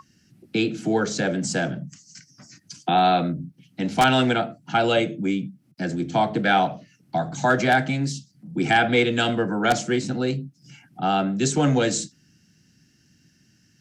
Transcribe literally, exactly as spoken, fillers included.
eight four seven seven. Um, and finally, I'm going to highlight, we, as we talked about, our carjackings. We have made a number of arrests recently. Um, this one was